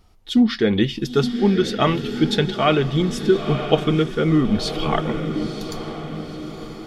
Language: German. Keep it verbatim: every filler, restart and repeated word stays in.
Zuständig ist das Bundesamt für zentrale Dienste und offene Vermögensfragen.